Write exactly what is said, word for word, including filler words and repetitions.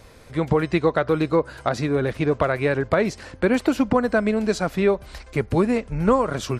que un político católico ha sido elegido para guiar el país. Pero esto supone también un desafío que puede no resultar